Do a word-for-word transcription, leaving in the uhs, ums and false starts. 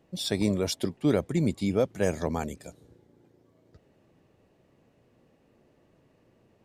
seguint l'estructura primitiva preromànica.